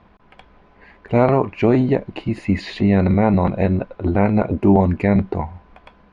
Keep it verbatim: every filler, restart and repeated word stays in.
Klaro ĝoje kisis ŝian manon en lana duongento.